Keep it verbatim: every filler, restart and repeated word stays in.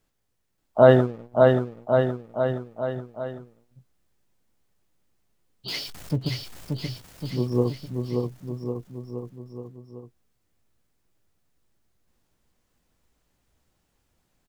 ايوه ايوه ايوه ايوه ايوه ايوه. بالظبط بالظبط بالظبط بالظبط بالظبط بالظبط.